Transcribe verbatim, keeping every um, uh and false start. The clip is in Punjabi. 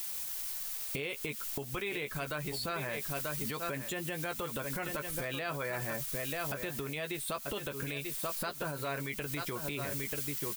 ਇਹ ਇੱਕ ਉੱਭਰੀ ਰੇਖਾ ਦਾ ਹਿੱਸਾ ਹੈ ਜੋ ਕੰਚਨਜੰਗਾ ਤੋਂ ਦੱਖਣ ਤੱਕ ਫੈਲਿਆ ਹੋਇਆ ਹੈ ਅਤੇ ਦੁਨੀਆ ਦੀ ਸਭ ਤੋਂ ਦੱਖਣੀ ਸੱਤ ਹਜ਼ਾਰ ਮੀਟਰ ਦੀ ਚੋਟੀ ਹੈ।